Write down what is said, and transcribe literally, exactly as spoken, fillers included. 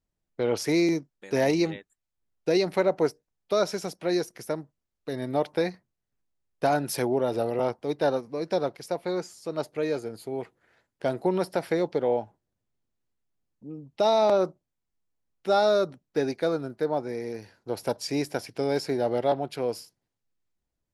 Pero sí, de ahí en, Pemexilet. de ahí en fuera, pues todas esas playas que están en el norte, tan seguras, la verdad. Ahorita, ahorita lo que está feo es- son las playas del sur. Cancún no está feo, pero mm, está, está dedicado en el tema de los taxistas y todo eso, y la verdad, muchos.